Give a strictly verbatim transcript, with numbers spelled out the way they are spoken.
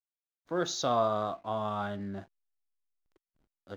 first saw on a